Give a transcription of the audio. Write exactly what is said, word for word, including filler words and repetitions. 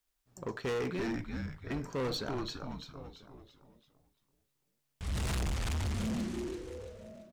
Okay again, and close out.